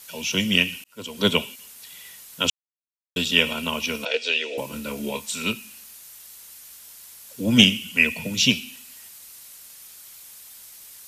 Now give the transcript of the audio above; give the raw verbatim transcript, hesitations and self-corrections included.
搞睡眠，各种各种。那这些烦恼就来自于我们的我执、无明，没有空性。